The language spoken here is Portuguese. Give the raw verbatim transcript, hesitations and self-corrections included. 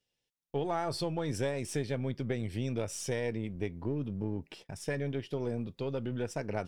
Olá, eu sou Moisés, seja muito bem-vindo à série The Good Book, a série onde eu estou lendo toda a Bíblia Sagrada.